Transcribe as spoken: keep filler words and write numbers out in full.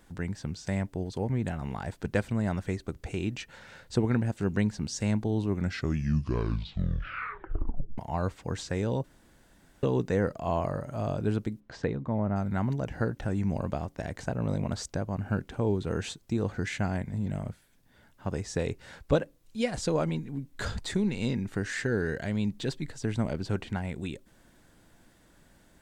bring some samples, or maybe not on live, but definitely on the Facebook page. So we're going to have to bring some samples. We're going to show you guys are for sale. So there are, uh, there's a big sale going on, and I'm going to let her tell you more about that, because I don't really want to step on her toes or steal her shine, you know, if, how they say. But yeah, so I mean, tune in for sure. I mean, just because there's no episode tonight, we